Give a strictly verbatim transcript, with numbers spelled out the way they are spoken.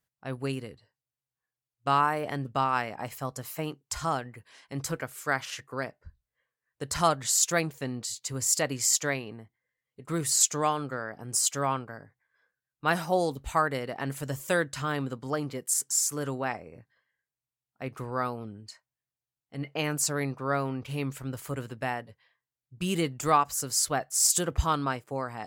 I waited. By and by, I felt a faint tug and took a fresh grip. The tug strengthened to a steady strain. It grew stronger and stronger. My hold parted, and for the third time the blankets slid away. I groaned. An answering groan came from the foot of the bed. Beaded drops of sweat stood upon my forehead.